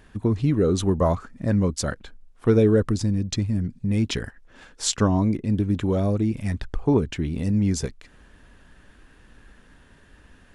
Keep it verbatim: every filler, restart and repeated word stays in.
Musical heroes were Bach and Mozart, for they represented to him nature, strong individuality, and poetry in music.